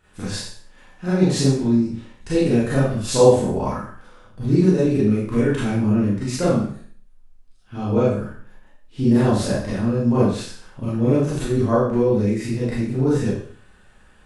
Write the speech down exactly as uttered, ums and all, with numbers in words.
First, having simply taken a cup of sulfur water, believing that he could make better time on an empty stomach. However, he now sat down and munched on one of the three hard-boiled eggs he had taken with him.